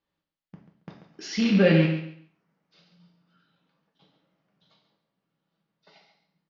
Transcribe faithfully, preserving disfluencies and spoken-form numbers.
sieben